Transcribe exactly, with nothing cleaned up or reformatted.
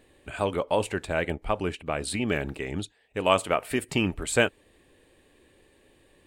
Helge Ostertag and published by Z-Man Games, it lost about fifteen percent.